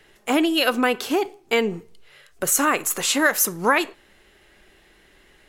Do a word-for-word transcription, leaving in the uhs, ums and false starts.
any of my kit. And besides, the sheriff's right.